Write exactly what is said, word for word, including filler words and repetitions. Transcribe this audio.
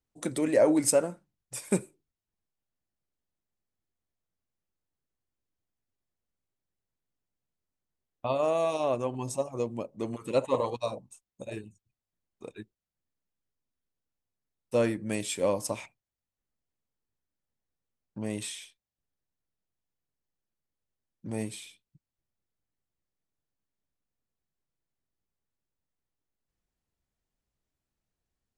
ممكن تقول لي اول سنة؟ اه، ده هم صح، ده هم ده هم ثلاثة ورا بعض. ايوه. طيب. طيب ماشي، اه صح. ماشي. ماشي.